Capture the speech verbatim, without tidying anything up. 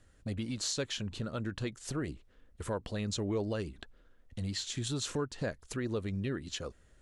Maybe each section can undertake three, if our plans are well laid, and each chooses for attack three living near each other.